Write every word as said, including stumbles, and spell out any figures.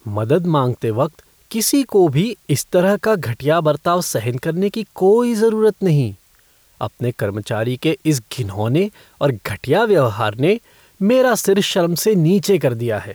मदद माँगते वक्त किसी को भी इस तरह का घटिया बर्ताव सहन करने की कोई ज़रूरत नहीं। अपने कर्मचारी के इस घिनौने और घटिया व्यवहार ने मेरा सिर शर्म से नीचे कर दिया है।